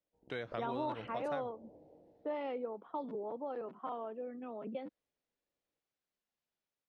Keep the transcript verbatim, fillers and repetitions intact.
对，韩然后国的那种还泡菜嘛。有对有泡萝卜，有泡就是那种腌